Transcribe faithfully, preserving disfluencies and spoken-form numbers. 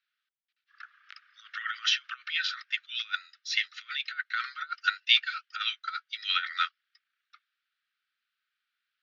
Congregació pròpia s'articula en simfònica, cambra, antiga, educa i moderna.